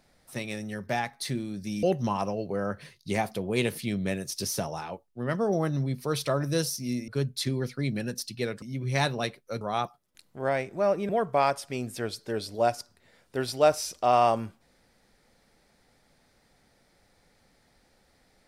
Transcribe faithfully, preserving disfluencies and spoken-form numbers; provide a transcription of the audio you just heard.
thing, and then you're back to the old model where you have to wait a few minutes to sell out. Remember when we first started this, you good two or three minutes to get a, you had like a drop. Right. Well, you know, more bots means there's, there's less, there's less, um,